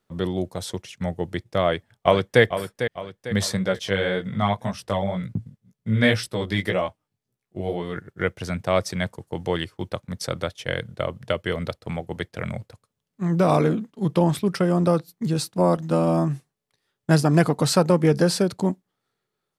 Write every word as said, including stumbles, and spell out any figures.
bi Luka Sučić mogao biti taj, ali tek, ali tek, ali tek mislim da će nakon što on nešto odigra u ovoj reprezentaciji nekoliko boljih utakmica, da, će, da, da bi onda to mogao biti trenutak. Da, ali u tom slučaju onda je stvar da, ne znam, neko ko sad dobije desetku,